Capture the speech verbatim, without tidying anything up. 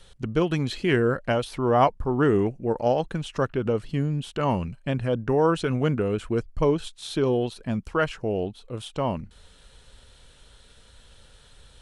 The buildings here, as throughout Peru, were all constructed of hewn stone, and had doors and windows with posts, sills, and thresholds of stone.